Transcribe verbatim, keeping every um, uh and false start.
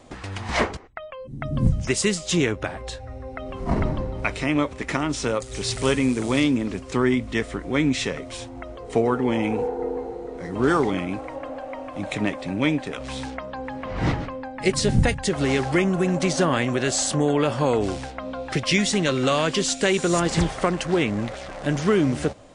This is Geobat. I came up with the concept for splitting the wing into three different wing shapes: forward wing, a rear wing, and connecting wingtips. It's effectively a ring wing design with a smaller hole, producing a larger stabilizing front wing and room for